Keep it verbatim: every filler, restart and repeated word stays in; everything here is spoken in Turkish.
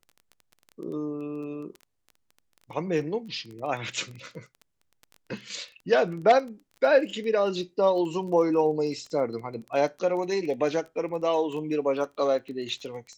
Ee, ben memnunmuşum ya hayatımda. Yani ben belki birazcık daha uzun boylu olmayı isterdim. Hani ayaklarımı değil de bacaklarımı daha uzun bir bacakla belki değiştirmek isterdim.